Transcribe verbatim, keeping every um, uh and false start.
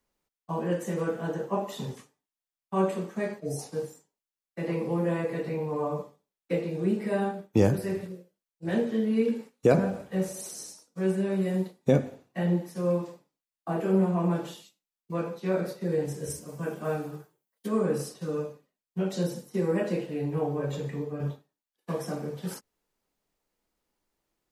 or let's say what are the options, how to practice with getting older, getting more, getting weaker, yeah. physically, mentally, yeah. not as resilient. Yeah. And so I don't know how much, what your experience is, but I'm curious to not just theoretically know what to do, but for example, just